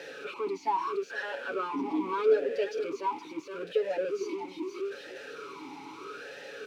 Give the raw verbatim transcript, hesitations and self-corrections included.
gukuriza abantu umwanya wo gutekereza uburyo buhanitse